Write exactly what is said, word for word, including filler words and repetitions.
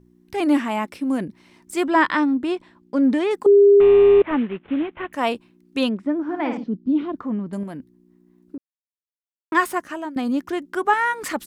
फोथायनो हायाखैमोन जेब्ला आं बे उन्दै गथ'नि सानरिखिनि थाखाय बेंकजों होनाय सुतनि हारखौ नुदोंमोन। बेयो आं आसा खालामनायनिख्रुइ गोबां साबसिन!